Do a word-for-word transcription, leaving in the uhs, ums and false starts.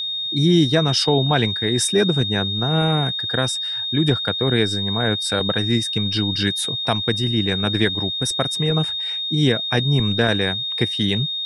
И я нашел маленькое исследование на как раз людях, которые занимаются бразильским джиу-джитсу. Там поделили на две группы спортсменов, и одним дали кофеин,